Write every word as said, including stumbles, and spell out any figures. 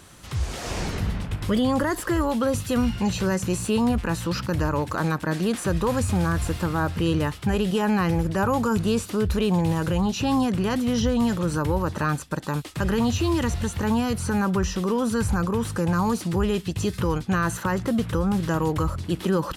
В Ленинградской области началась весенняя просушка дорог. Она продлится до восемнадцатого апреля. На региональных дорогах действуют временные ограничения для движения грузового транспорта. Ограничения распространяются на большегрузы с нагрузкой на ось более пяти тонн на асфальтобетонных дорогах и трех